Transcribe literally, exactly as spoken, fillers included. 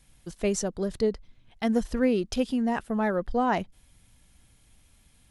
with face uplifted, and the three taking that for my reply.